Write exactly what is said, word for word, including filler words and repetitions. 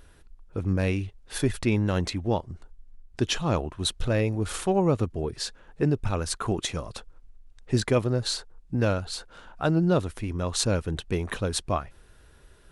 of May fifteen ninety-one, the child was playing with four other boys in the palace courtyard, his governess, nurse, and another female servant being close by.